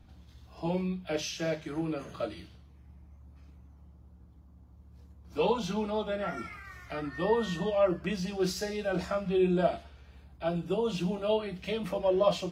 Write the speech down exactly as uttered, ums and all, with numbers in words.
هم الشاكرون القليل. Those who know the ni'mah, and those who are busy with saying Alhamdulillah, and those who know it came from Allah subhanahu